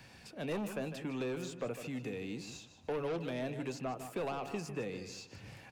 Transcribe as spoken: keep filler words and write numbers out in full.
an infant who lives but a few days, or an old man who does not fill out his days.